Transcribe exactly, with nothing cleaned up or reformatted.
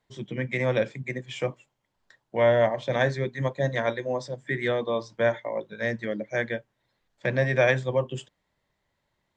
ستمائة جنيه ولا ألفين جنيه في الشهر، وعشان عايز يوديه مكان يعلمه مثلا في رياضة سباحة ولا نادي ولا حاجة، فالنادي ده عايز له برضه اشتراك.